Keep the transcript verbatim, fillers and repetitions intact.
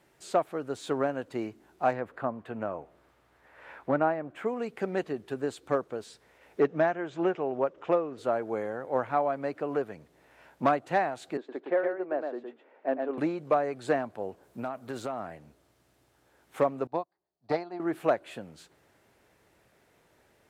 suffer the serenity I have come to know. When I am truly committed to this purpose, it matters little what clothes I wear or how I make a living. My task is to carry the message and to lead by example, not design. From the book Daily Reflections,